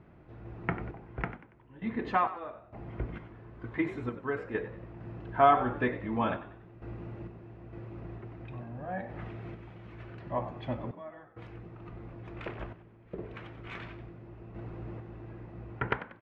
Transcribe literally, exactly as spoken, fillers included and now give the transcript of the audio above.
You could chop up the pieces of brisket however thick you want it. Alright, off the chunk of butter.